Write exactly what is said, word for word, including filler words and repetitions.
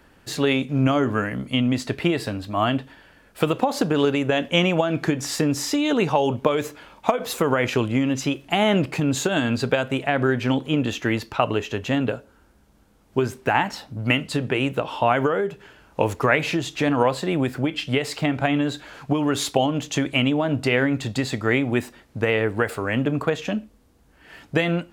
Obviously, no room in Mister Pearson's mind for the possibility that anyone could sincerely hold both hopes for racial unity and concerns about the Aboriginal industry's published agenda. Was that meant to be the high road of gracious generosity with which Yes campaigners will respond to anyone daring to disagree with their referendum question? Then